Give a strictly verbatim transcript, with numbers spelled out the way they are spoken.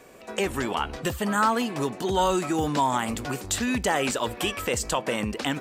Everyone, the finale will blow your mind with two days of Geekfest Top End and